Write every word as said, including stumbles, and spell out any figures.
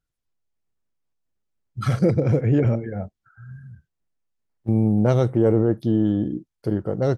いやいや、うん、長くやるべきというか、長